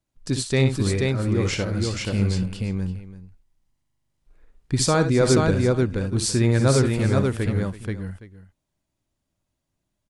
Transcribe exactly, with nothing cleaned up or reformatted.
Disdainfully, Alyosha, Alyosha came in, came in. Beside the other bed, the other bed was sitting another female figure.